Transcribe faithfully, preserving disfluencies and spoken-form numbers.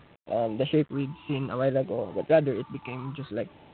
um, the shape we'd seen a while ago, but rather it became just like